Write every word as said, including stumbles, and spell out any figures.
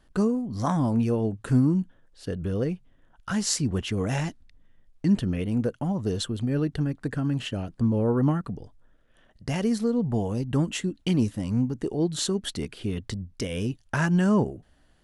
"Go 'long, you old coon," said Billy. "I see what you're at," intimating that all this was merely to make the coming shot the more remarkable. "Daddy's little boy don't shoot anything but the old soap stick here to-day, I know."